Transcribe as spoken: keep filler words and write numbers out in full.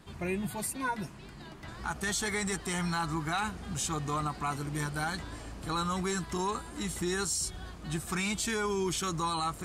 para ele não fosse nada. Até chegar em determinado lugar, no Xodó, na Praça da Liberdade, que ela não aguentou e fez de frente o Xodó lá.